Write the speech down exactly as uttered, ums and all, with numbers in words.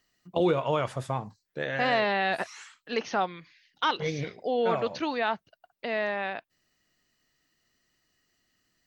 Oh ja, oh ja, för fan. Det är... eh, liksom alls. Och ja. Då tror jag att eh,